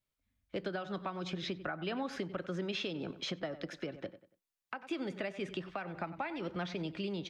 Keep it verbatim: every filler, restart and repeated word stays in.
Это должно помочь решить проблему с импортозамещением, считают эксперты. Активность российских фармкомпаний в отношении клинических